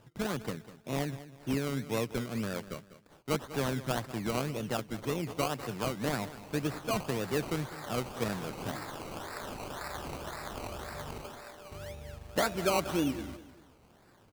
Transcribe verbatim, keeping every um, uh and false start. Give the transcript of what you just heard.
Torrington, and here in Broken America. Let's join Pastor Young and Doctor James Dodson right now for the special edition of Family Talk. Doctor Dodson,